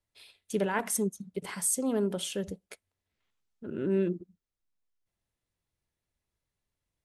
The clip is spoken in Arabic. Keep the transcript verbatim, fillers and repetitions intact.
انت بالعكس انت بتحسني من بشرتك. م-